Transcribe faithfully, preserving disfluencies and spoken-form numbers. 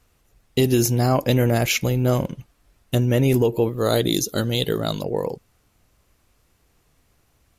It is now internationally known, and many local varieties are made around the world.